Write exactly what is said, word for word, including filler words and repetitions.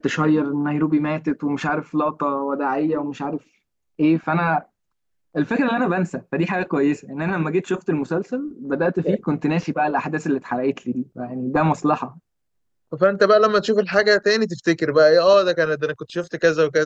تشير نيروبي ماتت ومش عارف لقطة وداعية ومش عارف ايه. فانا الفكرة ان انا بنسى، فدي حاجة كويسة ان انا لما جيت شفت المسلسل بدأت فيه كنت ناسي بقى الاحداث اللي اتحرقت لي دي، يعني ده مصلحة. فانت بقى لما تشوف الحاجه تاني تفتكر بقى ايه، اه ده كان ده انا كنت شفت كذا وكذا.